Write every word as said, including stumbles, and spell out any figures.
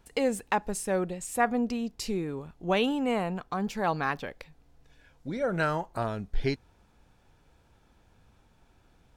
Is episode seventy-two, weighing in on trail magic. We are now on page